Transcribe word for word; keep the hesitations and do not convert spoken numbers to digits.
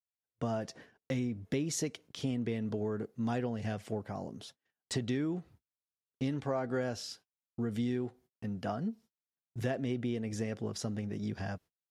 but a basic Kanban board might only have four columns. To do, in progress, review, and done. That may be an example of something that you have.